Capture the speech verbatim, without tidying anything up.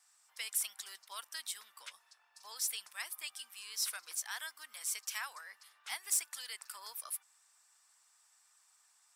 Pics include Porto Junco, boasting breathtaking views from its Aragonesa Tower and the secluded cove of